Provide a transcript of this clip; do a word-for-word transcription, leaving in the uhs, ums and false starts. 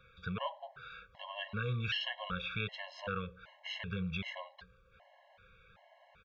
W tym roku najniższego na świecie zero przecinek siedemdziesiąt.